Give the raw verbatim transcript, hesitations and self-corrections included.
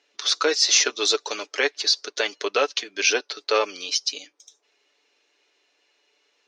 Допускається щодо законопроектів з питань податків, бюджету та амністії.